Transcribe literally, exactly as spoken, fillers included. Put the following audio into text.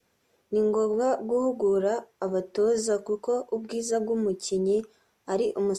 ni ngombwa guhugura abatoza kuko ubwiza bw'umukinnyi ari umusaruro